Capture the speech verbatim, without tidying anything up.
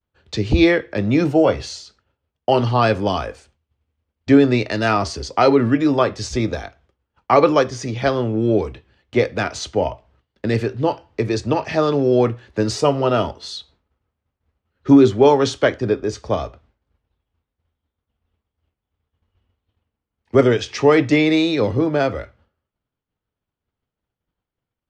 to hear a new voice on Hive Live doing the analysis. I would really like to see that. I would like to see Helen Ward get that spot. And if it's not, if it's not Helen Ward, then someone else who is well respected at this club. Whether it's Troy Deeney or whomever.